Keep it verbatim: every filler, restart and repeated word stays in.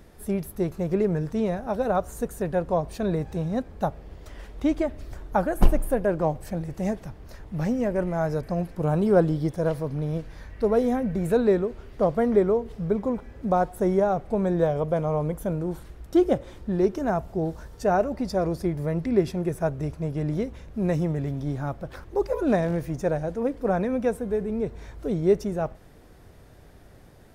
Seats देखने के लिए मिलती हैं अगर आप सिक्स सीटर का ऑप्शन लेते हैं तब, ठीक है, अगर सिक्स सीटर का ऑप्शन लेते हैं तब। भाई अगर मैं आ जाता हूँ पुरानी वाली की तरफ अपनी, तो भाई यहाँ डीजल ले लो, टॉप एंड ले लो, बिल्कुल बात सही है, आपको मिल जाएगा पैनोरामिक सनरूफ, ठीक है, लेकिन आपको चारों की चारों सीट वेंटिलेशन के साथ देखने के लिए नहीं मिलेंगी यहाँ पर। वो केवल नए में फीचर आया तो भाई पुराने में कैसे दे देंगे, तो ये चीज़ आप